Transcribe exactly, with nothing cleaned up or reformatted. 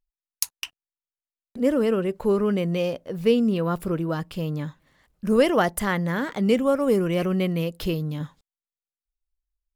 Nĩ rũĩ rũrĩkũ rũnene thĩinĩ wa bũrũri wa Kenya? Rũĩ rwa Tana nĩruo rũĩ rũrĩa rũnene Kenya.